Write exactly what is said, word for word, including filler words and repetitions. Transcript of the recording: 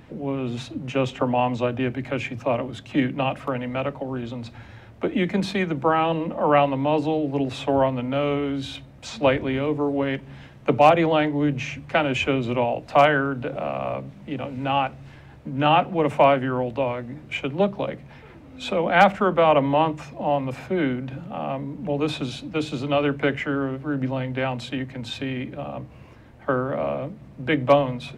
was just her mom's idea because she thought it was cute, not for any medical reasons. But you can see the brown around the muzzle, a little sore on the nose, slightly overweight. The body language kind of shows it all. Tired, uh, you know, not, not what a five-year-old dog should look like. So after about a month on the food, um, well, this is, this is another picture of Ruby laying down so you can see um, her uh, big bones.